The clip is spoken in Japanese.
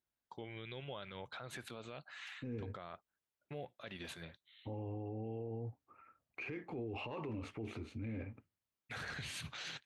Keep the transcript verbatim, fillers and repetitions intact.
込むのも、あの、関節技ええ。とかもありですね。おー、結構ハードなスポーツですね。